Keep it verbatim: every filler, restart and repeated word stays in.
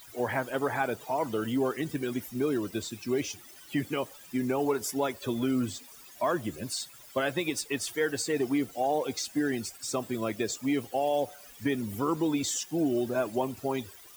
or have ever had a toddler, you are intimately familiar with this situation. You know, you know what it's like to lose arguments. But I think it's it's fair to say that we have all experienced something like this. We have all been verbally schooled at one point